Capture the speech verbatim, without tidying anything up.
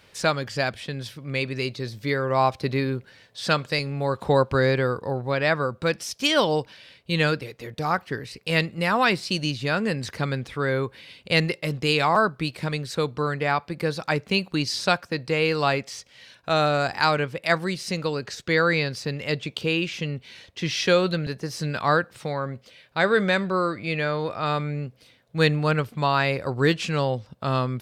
some exceptions. Maybe they just veered off to do something more corporate or, or whatever. But still, you know, they're, they're doctors. And now I see these youngins coming through, and, and they are becoming so burned out because I think we suck the daylights uh, out of every single experience and education to show them that this is an art form. I remember, you know, um, when one of my original um,